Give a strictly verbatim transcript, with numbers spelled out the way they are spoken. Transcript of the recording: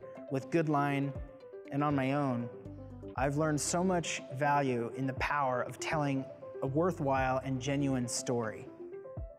with Goodline and on my own, I've learned so much value in the power of telling a worthwhile and genuine story.